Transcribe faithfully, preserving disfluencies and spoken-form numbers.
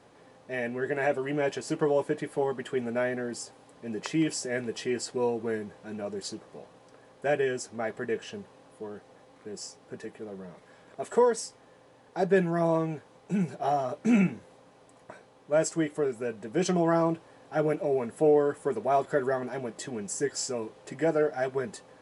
And we're going to have a rematch of Super Bowl fifty-four between the Niners and the Chiefs, and the Chiefs will win another Super Bowl. That is my prediction for this particular round. Of course, I've been wrong. uh, last week for the divisional round, I went oh and four. For the wild card round, I went two and six. So together, I went